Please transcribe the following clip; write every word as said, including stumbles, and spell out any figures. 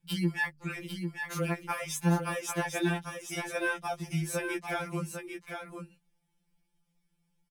संगीतकार संगीतकार